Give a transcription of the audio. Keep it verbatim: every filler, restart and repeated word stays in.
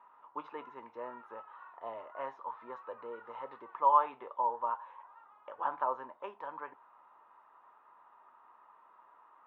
which, ladies and gents, uh, as of yesterday, they had deployed over one thousand eight hundred